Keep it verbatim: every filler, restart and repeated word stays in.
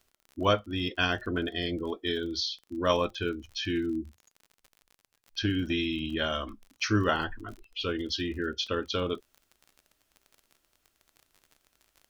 what the Ackerman angle is relative to to the um, true Ackerman. So you can see here it starts out at